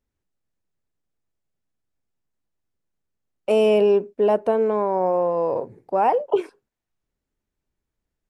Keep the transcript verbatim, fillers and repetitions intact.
El plátano, ¿cuál?